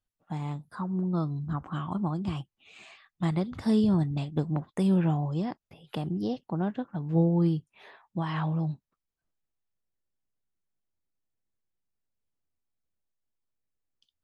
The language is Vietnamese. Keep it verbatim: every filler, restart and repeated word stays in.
và không ngừng học hỏi mỗi ngày. Mà đến khi mà mình đạt được mục tiêu rồi á, thì cảm giác của nó rất là vui, wow luôn.